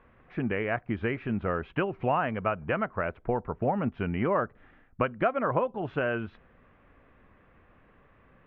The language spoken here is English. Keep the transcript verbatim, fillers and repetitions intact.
Election day, accusations are still flying about Democrats' poor performance in New York, but Governor Hochul says